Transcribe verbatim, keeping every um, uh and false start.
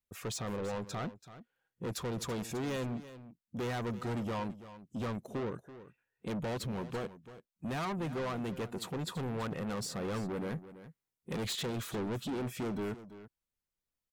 the first time in a long time in twenty twenty-three, and they have a good young young core in Baltimore. But now they go out and they get the twenty twenty-one N L Cy Young winner in exchange for rookie infielder